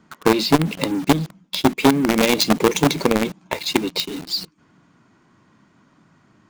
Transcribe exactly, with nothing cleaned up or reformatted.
grazing and beekeeping remains important economic activities.